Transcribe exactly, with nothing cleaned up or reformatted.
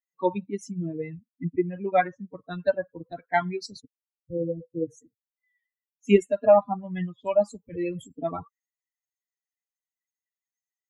COVID diecinueve, en primer lugar es importante reportar cambios a su D H S. Si está trabajando menos horas o perdieron su trabajo.